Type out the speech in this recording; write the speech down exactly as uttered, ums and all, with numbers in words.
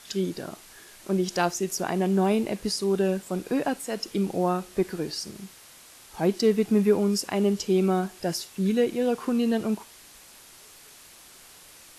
Frieda und ich darf Sie zu einer neuen Episode von Ö A Z im Ohr begrüßen. Heute widmen wir uns einem Thema, das viele Ihrer Kundinnen und